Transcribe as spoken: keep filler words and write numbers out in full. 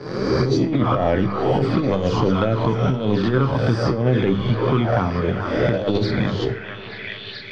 Questi militari offrivano al soldato una leggera protezione dai piccoli cambi e dallo scherzo.